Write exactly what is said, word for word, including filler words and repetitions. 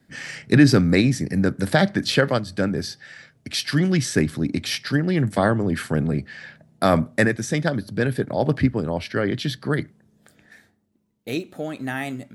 It is amazing. And the, the fact that Chevron's done this extremely safely, extremely environmentally friendly, um, and at the same time, it's benefiting all the people in Australia. It's just great. eight point nine